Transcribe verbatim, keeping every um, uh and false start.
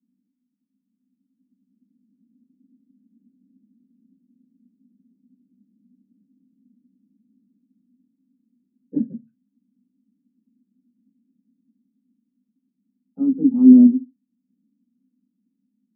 তাহলে তো ভালো হবে।